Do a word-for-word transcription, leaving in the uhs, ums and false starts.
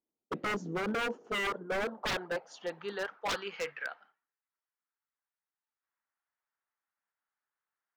It is one of four non-convex regular polyhedra.